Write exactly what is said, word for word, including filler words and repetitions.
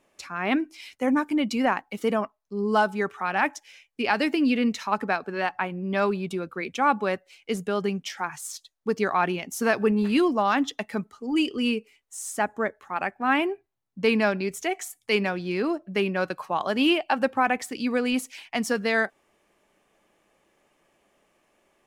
time. They're not going to do that if they don't love your product. The other thing you didn't talk about, but that I know you do a great job with, is building trust with your audience so that when you launch a completely separate product line, they know Nudestix, they know you, they know the quality of the products that you release. And so they're